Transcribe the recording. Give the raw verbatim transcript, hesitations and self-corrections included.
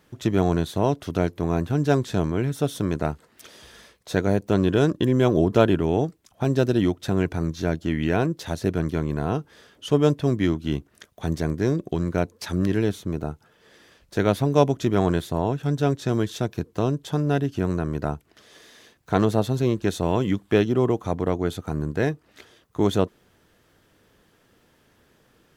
복지병원에서 두 달 동안 현장 체험을 했었습니다. 제가 했던 일은 일명 오다리로 환자들의 욕창을 방지하기 위한 자세 변경이나 소변통 비우기, 관장 등 온갖 잡일을 했습니다. 제가 성가복지병원에서 현장 체험을 시작했던 첫날이 기억납니다. 간호사 선생님께서 육백일 호로 가보라고 해서 갔는데 그곳에